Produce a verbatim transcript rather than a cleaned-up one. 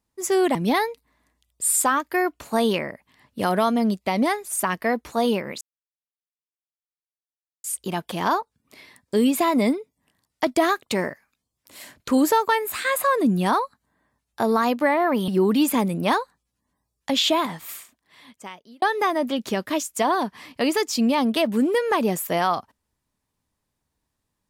선수라면 soccer player, 여러 명 있다면 soccer players. 이렇게요. 의사는 a doctor. 도서관 사서는요? a librarian. 요리사는요? a chef. 자, 이런 단어들 기억하시죠? 여기서 중요한 게 묻는 말이었어요.